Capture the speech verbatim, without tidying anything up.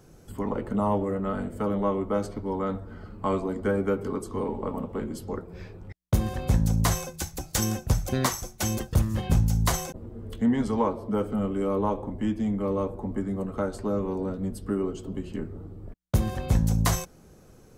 for like an hour, and I fell in love with basketball, and I was like, Daddy, Daddy, let's go, I want to play this sport. It means a lot, definitely. I love competing, I love competing on the highest level, and it's a privilege to be here.